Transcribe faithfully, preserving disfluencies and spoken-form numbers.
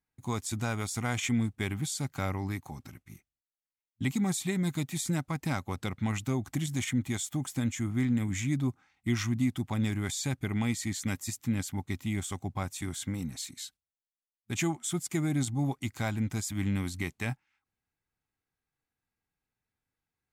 ko atsidavęs rašymui per visą karo laikotarpį. Likimas lėmė, kad jis nepateko tarp maždaug trisdešimties tūkstančių Vilniaus žydų išžudytų Paneriuose pirmaisiais nacistinės Vokietijos okupacijos mėnesiais. Tačiau Suckeveris buvo įkalintas Vilniaus gete,